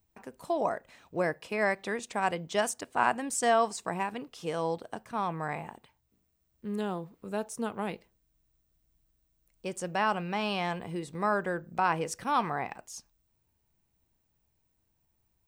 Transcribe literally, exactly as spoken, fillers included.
a court where characters try to justify themselves for having killed a comrade. No, that's not right. It's about a man who's murdered by his comrades.